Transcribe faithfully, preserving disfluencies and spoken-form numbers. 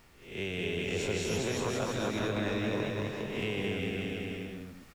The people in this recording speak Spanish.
Eh, eso, eso, eso, eso, eso, eso, eso, eso, eso, eso, eso,